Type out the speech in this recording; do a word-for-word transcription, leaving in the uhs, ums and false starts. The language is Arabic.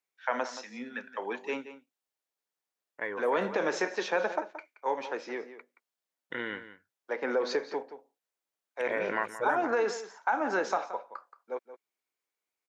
خمس سنين من اول تاني. ايوه لو انت ما سبتش هدفك هو مش هيسيبك، امم لكن لو سبته آه، مع السلامه. عامل زي عامل زي صاحبك، لو